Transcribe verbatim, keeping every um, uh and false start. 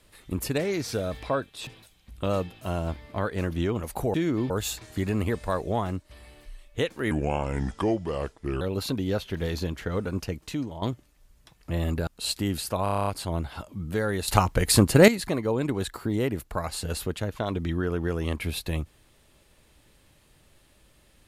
In today's uh, part two of uh, our interview, and of course, two, of course, if you didn't hear part one, hit rewind, go back there, listen to yesterday's intro. It doesn't take too long. And uh, Steve's thoughts on various topics. And today he's going to go into his creative process, which I found to be really, really interesting.